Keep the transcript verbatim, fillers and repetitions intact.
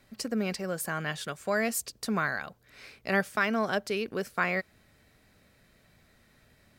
to the Manti La Sal National Forest tomorrow. In our final update with fire...